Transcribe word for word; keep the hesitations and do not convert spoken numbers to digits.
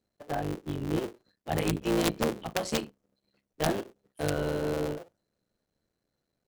dan ini pada intinya itu apa sih, dan eh,